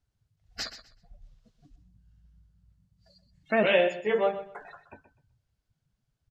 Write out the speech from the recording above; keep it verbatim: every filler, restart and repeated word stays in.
Fred. Fred, here, boy.